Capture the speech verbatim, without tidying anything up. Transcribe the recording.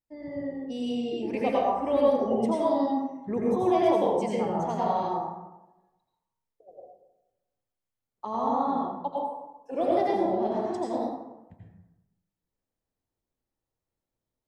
이 우리가 막 그런 엄청 로컬에서 먹지는 않잖아. 아, 어, 그런 데서 한 삼천 원?